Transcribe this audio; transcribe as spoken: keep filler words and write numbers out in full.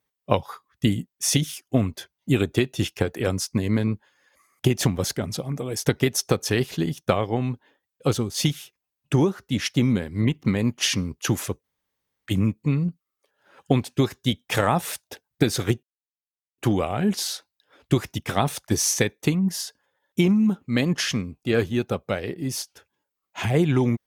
auch die sich und ihre Tätigkeit ernst nehmen, geht es um was ganz anderes. Da geht es tatsächlich darum, also sich durch die Stimme mit Menschen zu verbinden und durch die Kraft des Rituals, durch die Kraft des Settings im Menschen, der hier dabei ist, Heilung